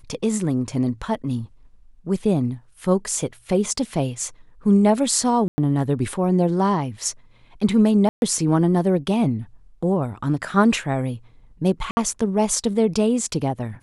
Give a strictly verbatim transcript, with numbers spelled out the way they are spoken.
to Islington and Putney. Within, folks sit face to face who never saw one another before in their lives, and who may never see one another again, or, on the contrary, may pass the rest of their days together.